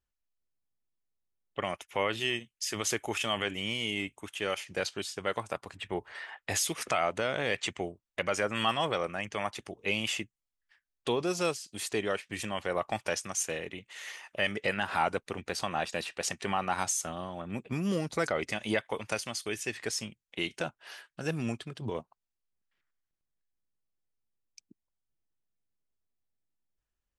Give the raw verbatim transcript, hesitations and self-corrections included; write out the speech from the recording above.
Pronto, pode. Se você curte novelinha e curte, eu acho que dez por cento você vai cortar. Porque, tipo, é surtada, é tipo, é baseada numa novela, né? Então ela, tipo, enche todos as- os estereótipos de novela acontecem na série. É, é narrada por um personagem, né? Tipo, é sempre uma narração. É mu- muito legal. E, tem, e acontece umas coisas e você fica assim, eita, mas é muito, muito boa.